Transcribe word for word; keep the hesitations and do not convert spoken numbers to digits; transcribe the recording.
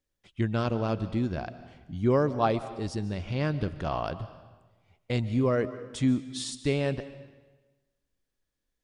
You're not allowed to do that. Your life is in the hand of God, and you are to stand